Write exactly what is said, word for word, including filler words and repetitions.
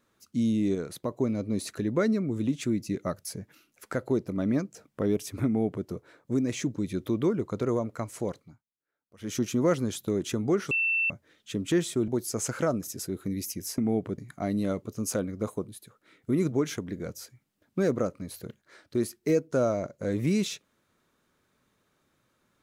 и спокойно относитесь к колебаниям, увеличиваете акции. В какой-то момент, поверьте моему опыту, вы нащупаете ту долю, которая вам комфортна. Потому что еще очень важно, что чем больше, чем чаще всего заботятся о сохранности своих инвестиций, опыта, а не о потенциальных доходностях, и у них больше облигаций. Ну и обратная история. То есть это вещь,